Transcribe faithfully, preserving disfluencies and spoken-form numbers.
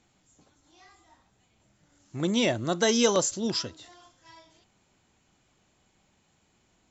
мне надоело слушать